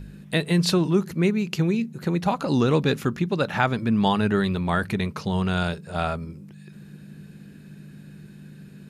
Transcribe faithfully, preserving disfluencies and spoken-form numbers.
And, and so, Luke, maybe can we can we talk a little bit for people that haven't been monitoring the market in Kelowna? Um,